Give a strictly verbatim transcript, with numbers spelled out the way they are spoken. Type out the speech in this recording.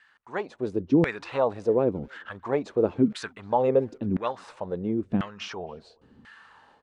Great was the joy that hailed his arrival, and great were the hopes of emolument and wealth from the new-found shores.